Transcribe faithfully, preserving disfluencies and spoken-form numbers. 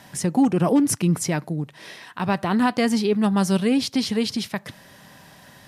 ist ja gut oder uns ging es ja gut. Aber dann hat der sich eben nochmal so richtig, richtig verknallt.